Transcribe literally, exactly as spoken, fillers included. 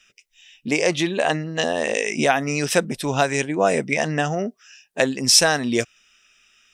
لأجل أن يعني يثبتوا هذه الرواية بأنه الإنسان اللي